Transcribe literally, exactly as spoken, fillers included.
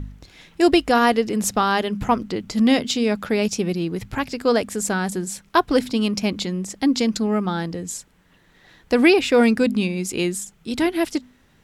You'll be guided, inspired and prompted to nurture your creativity with practical exercises, uplifting intentions and gentle reminders. The reassuring good news is you don't have to